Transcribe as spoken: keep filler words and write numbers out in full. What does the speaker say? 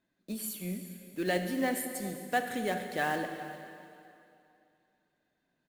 issu de la dynastie patriarcale